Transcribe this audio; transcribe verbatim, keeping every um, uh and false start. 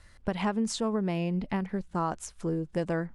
But heaven still remained, and her thoughts flew thither.